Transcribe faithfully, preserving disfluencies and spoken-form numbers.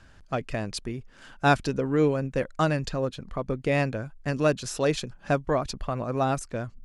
I can't be, after the ruin their unintelligent propaganda and legislation have brought upon Alaska.